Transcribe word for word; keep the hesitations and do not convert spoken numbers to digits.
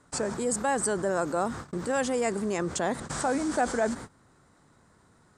Jest bardzo drogo, drożej jak w Niemczech. Choinka prawie